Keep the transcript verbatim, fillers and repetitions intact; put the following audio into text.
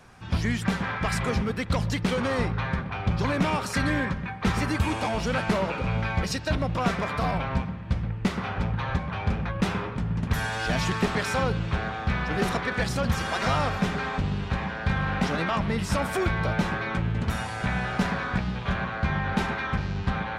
Juste parce que je me décortique le nez. J'en ai marre, c'est nul, c'est dégoûtant, je l'accorde, mais c'est tellement pas important. J'ai insulté personne, je n'ai frappé personne, c'est pas grave. J'en ai marre, mais ils s'en foutent.